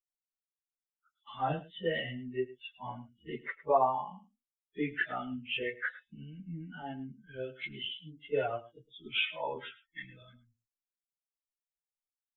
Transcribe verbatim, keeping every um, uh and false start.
Als er Ende zwanzig war, begann Jackson in einem örtlichen Theater zu schauspielern.